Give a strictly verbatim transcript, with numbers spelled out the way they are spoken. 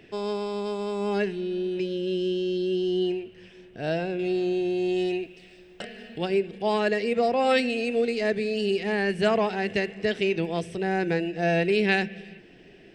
آمين. وإذ قال إبراهيم لأبيه آزر أتتخذ أصناما آلهة